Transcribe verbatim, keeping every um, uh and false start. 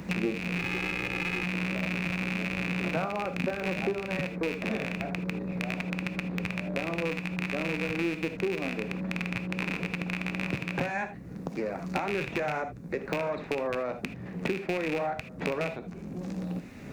Now I'll stand at two and a half percent. Then we're, then we're going to use the two hundred. Pat? Yeah. On this job, it calls for uh, two forty watt fluorescent